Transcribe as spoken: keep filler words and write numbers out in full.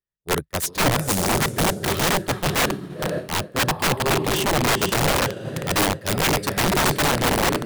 ஒரு கஸ்டமர்